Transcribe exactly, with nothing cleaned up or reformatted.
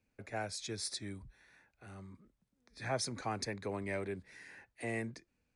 podcast just to um, to have some content going out and and